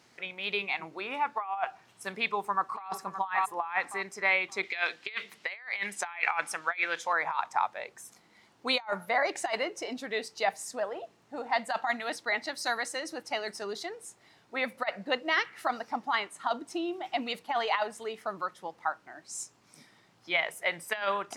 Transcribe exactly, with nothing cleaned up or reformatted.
meeting, and we have brought some people from across Compliance Alliance in today to go give their insight on some regulatory hot topics. We are very excited to introduce Jeff Swilley, who heads up our newest branch of services with Tailored Solutions. We have Brett Goodnack from the Compliance Hub team, and we have Kelly Owsley from Virtual Partners. Yes, and so